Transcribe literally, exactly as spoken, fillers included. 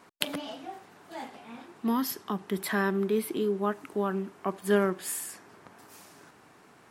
Most of the time this is what one observes.